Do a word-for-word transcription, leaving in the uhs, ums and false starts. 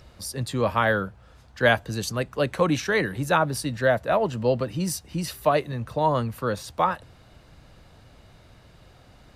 into a higher draft position. Like like Cody Schrader, he's obviously draft eligible, but he's he's fighting and clawing for a spot